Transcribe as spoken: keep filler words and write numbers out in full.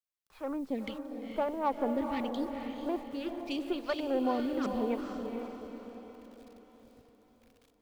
క్షమించండి, కానీ ఆ సందర్భానికి మీరు కేక్ చేసి ఇవ్వలేమేమో అని నా భయం.